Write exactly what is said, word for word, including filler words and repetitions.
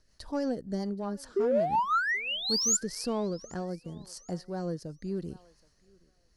Toilet then wants harmony, which is the soul of elegance as well as of beauty.